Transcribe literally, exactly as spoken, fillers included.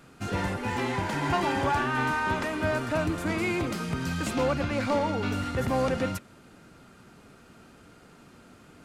Out in the country, there's more to behold, there's more to be